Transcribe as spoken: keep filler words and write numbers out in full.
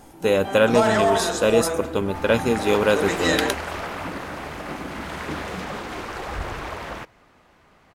teatrales universitarias, cortometrajes y obras de teatro.